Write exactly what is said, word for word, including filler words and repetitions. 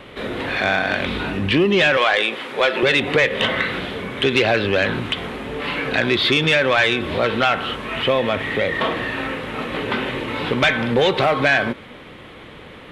uh, junior wife was very pet to the husband, and the senior wife was not so much pet. So, but both of them